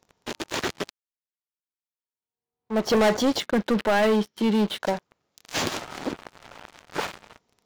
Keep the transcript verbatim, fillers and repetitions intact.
Математичка тупая истеричка.